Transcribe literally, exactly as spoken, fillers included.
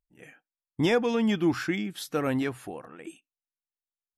Не было ни души в стороне Форлей.